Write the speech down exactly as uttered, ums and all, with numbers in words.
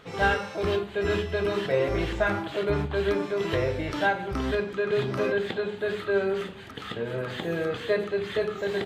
Shark, do do do do do, baby shark, do do do do do, baby shark, do do do do do do do do do do do do do do do do.